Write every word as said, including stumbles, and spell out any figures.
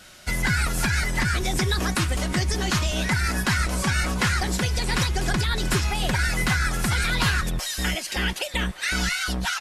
Wenn der Sinn noch vertiefelt im Blödsinn euch steht, dann schwingt euch das Deck und kommt ja nicht zu spät. Und alle, alles klar, Kinder!